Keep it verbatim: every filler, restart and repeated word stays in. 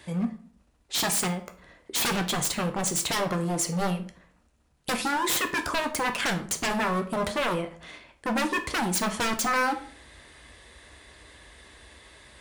she said. She had just heard Missus Turnbull use her name. If you should be called to account by your employer, will you please refer to me?